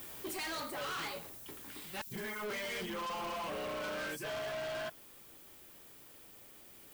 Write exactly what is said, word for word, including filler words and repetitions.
Then I'll die. Doing yours.